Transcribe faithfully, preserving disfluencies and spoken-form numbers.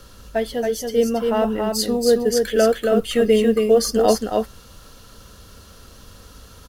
Speichersysteme haben im Zuge des Cloud Computing großen Aufwand